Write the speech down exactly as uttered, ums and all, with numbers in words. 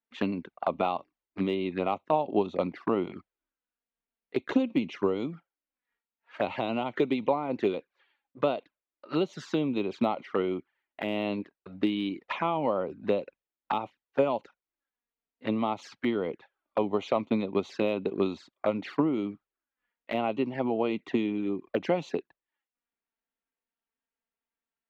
about me that I thought was untrue. It could be true, and I could be blind to it. But let's assume that it's not true, and the power that I felt in my spirit over something that was said that was untrue, and I didn't have a way to address it.